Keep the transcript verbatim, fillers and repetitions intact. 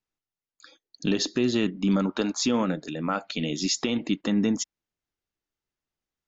Le spese di manutenzione delle macchine esistenti tendenzialmente